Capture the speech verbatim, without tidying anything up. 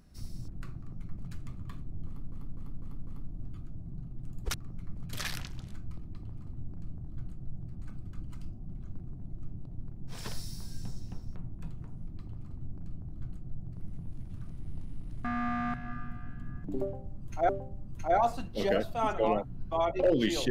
I, I also just okay, found a body. Holy shit.